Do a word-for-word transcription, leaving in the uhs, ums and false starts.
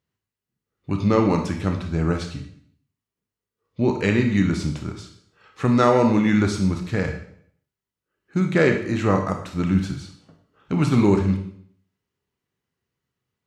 with no one to come to their rescue? Will any of you listen to this? From now on, will you listen with care? Who gave Israel up to the looters? It was the Lord himself.